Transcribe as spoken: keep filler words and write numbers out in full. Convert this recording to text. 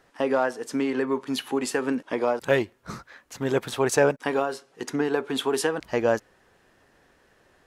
Hey guys, it's me, Liberal Prince forty-seven. Hey guys. Hey, it's me, Liberal Prince forty-seven. Hey guys, it's me, Liberal Prince forty-seven. Hey guys.